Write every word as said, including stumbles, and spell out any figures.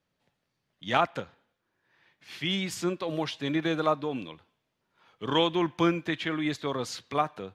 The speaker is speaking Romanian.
Iată, fiii sunt o moștenire de la Domnul. Rodul pântecelui este o răsplată